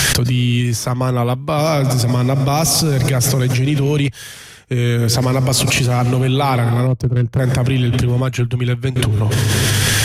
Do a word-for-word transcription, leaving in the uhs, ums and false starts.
di Saman Abbas, Saman Abbas, ergastolo ai genitori. eh, Saman Abbas uccisa a Novellara nella notte tra il trenta aprile e il primo maggio del duemilaventuno.